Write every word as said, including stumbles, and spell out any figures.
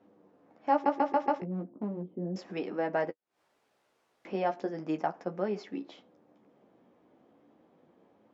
Health, health, health, health insurance rate whereby the pay after the deductible is reached.